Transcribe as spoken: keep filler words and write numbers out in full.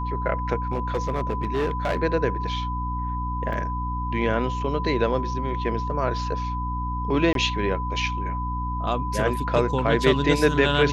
Yok abi, takımın kazanabilir, kaybedebilir. Yani dünyanın sonu değil ama bizim ülkemizde maalesef öyleymiş gibi yaklaşılıyor. Abi Yani trafikte kal- korna çalınca kaybettiğinde sinirlenen depresyon